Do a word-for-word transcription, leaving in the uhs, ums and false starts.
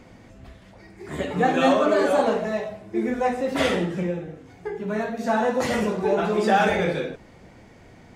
यार मेरे को ऐसा लगता है कि रिलैक्सेशन है कि भाई आप इशारे तो कर सकते हो, इशारे कर सकते